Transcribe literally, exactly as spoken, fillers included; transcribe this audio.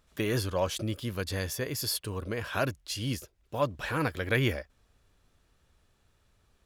تیز روشنی کی وجہ سے اس اسٹور میں ہر چیز بہت بھیانک لگ رہی ہے۔